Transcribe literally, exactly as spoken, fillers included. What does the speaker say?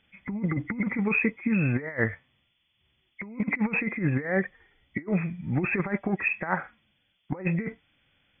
tudo, tudo que você quiser. Tudo que você quiser, eu, você vai conquistar. Mas